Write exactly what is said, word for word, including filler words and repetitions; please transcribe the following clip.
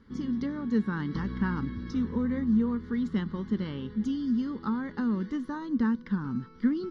to duro design dot com to order your free sample today. D U R O design dot com. Green